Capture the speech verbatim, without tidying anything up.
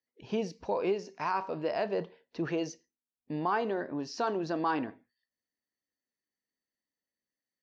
his his half of the Eved to his minor, his son who's a minor.